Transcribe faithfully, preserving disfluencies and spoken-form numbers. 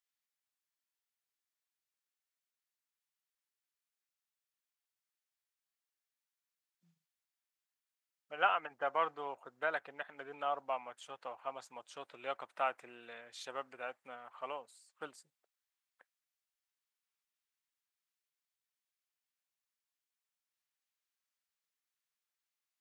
لأ، ما أنت برضه خُد بالك إن إحنا لينا أربع ماتشات أو خمس ماتشات، اللياقة بتاعة ال الشباب بتاعتنا خلاص خلصت.